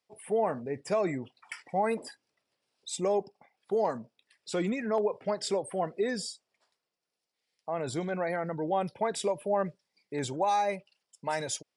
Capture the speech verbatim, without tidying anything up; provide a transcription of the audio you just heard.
form. They tell you point, slope, form. So you need to know what point, slope, form is. I want to zoom in right here on number one. Point, slope, form is y minus